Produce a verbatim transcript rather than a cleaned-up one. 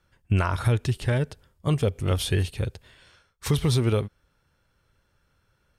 Nachhaltigkeit und Wettbewerbsfähigkeit. Fußball soll wieder